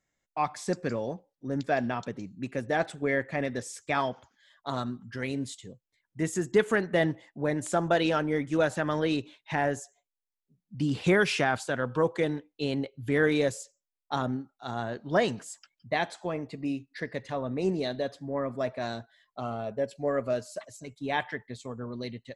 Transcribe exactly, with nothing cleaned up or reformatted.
occipital lymphadenopathy, because that's where kind of the scalp um, drains to. This is different than when somebody on your U S M L E has the hair shafts that are broken in various um, uh, lengths. That's going to be trichotillomania. That's more of like a, uh, that's more of a psychiatric disorder related to